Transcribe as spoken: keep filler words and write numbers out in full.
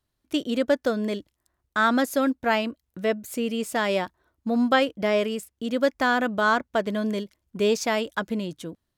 രണ്ടായിരത്തിഇരുപത്തൊന്നിൽ Amazon prime web സീരീസായ Mumbai diaries ഇരുപത്താറ് bar പതിനൊന്നിൽ ദേശായി അഭിനയിച്ചു.